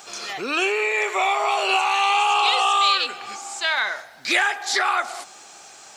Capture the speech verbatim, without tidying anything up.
today. Leave her alone! Excuse me, sir. Get your